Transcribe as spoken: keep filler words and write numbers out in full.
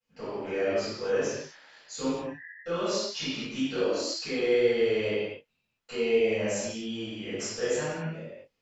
Tocó googlearlo si puedes. Son bichitos chiquititos que, que así expresan.